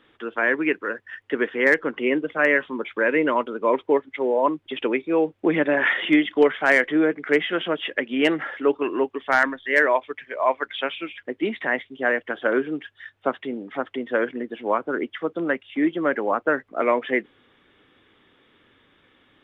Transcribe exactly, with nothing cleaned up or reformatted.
to the fire brigade. But to be fair, contained the fire from its spreading onto the golf course and so on. Just a week ago, we had a huge gorse fire too out in Cratchel, such again, local local farmers there offered to, offered assistance. Like these tanks can carry up to a thousand, fifteen, fifteen thousand litres of water each with them, like huge amount of water alongside